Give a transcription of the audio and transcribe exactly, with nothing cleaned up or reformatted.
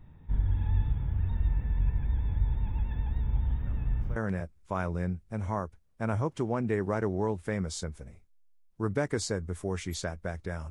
clarinet, violin, and harp, and I hope to one day write a world-famous symphony," Rebecca said before she sat back down.